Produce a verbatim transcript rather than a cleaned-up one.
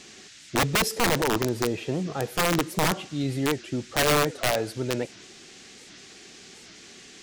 With this kind of organization, I find it's much easier to prioritize within a